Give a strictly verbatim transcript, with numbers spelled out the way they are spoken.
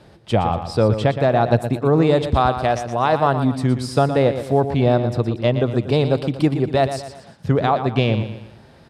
job. So check that out. That's the Early Edge Podcast, live on YouTube, Sunday at four p.m. until the end of the game. They'll keep giving you bets throughout the game.